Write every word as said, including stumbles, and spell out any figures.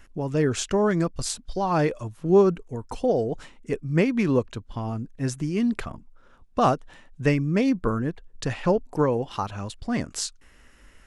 while they are storing up a supply of wood or coal, it may be looked upon as the income, but they may burn it to help grow hothouse plants.